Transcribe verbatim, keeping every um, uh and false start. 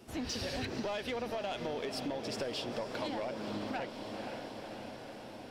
Well, if you want to find out more, it's multistation dot com, yeah. right? Right. Okay.